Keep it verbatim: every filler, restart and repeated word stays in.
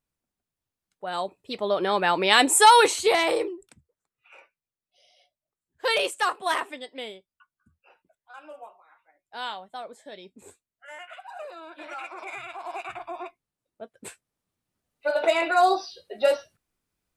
Well, people don't know about me. I'm so ashamed! Hoodie, stop laughing at me! I'm the one laughing. Oh, I thought it was Hoodie. What the? For the fangirls, just